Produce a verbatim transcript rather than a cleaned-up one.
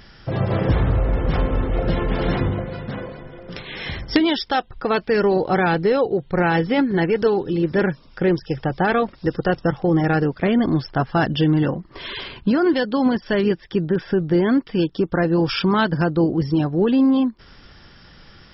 Сёння штаб-кватэру радыё ў Празе наведаў лідар крымскіх татараў, дэпутат Вярхоўнай Рады Украіны Мустафа Джамілёў. Ён вядомы савецкі дысідэнт, які правёў шмат гадоў у зняволенні.